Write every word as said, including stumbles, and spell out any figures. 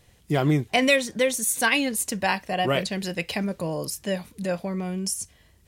Yeah, I mean... And there's there's a science to back that up right. in terms of the chemicals, the the hormones